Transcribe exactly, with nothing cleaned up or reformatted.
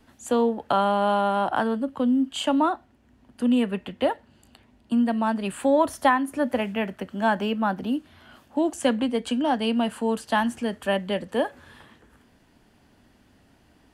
So அது வந்து கொஞ்சமாக துணியை விட்டுட்டு இந்த மாதிரி ஃபோர் ஸ்டாண்ட்ஸில் த்ரெட் எடுத்துக்கோங்க. அதே மாதிரி ஹூக்ஸ் எப்படி தைச்சிங்களோ அதே மாதிரி ஃபோர் ஸ்டாண்ட்ஸில் த்ரெட் எடுத்து